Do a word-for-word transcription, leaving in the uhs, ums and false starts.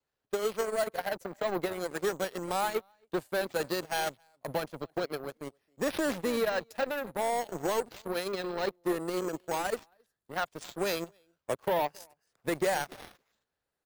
Those were like, I had some trouble getting over here, but in my defense, I did have a bunch of equipment with me. This is the uh, tethered ball rope swing, and like the name implies, you have to swing across the gap.